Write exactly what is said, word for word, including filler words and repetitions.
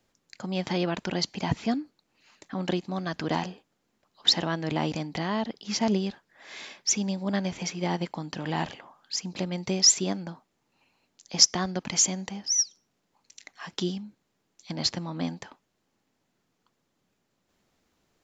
Comienza a llevar tu respiración a un ritmo natural, observando el aire entrar y salir sin ninguna necesidad de controlarlo, simplemente siendo, estando presentes aquí, en este momento.